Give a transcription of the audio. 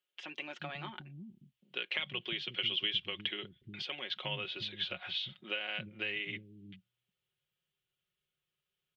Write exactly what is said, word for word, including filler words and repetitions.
something was going on. The Capitol Police officials we spoke to in some ways call this a success, that they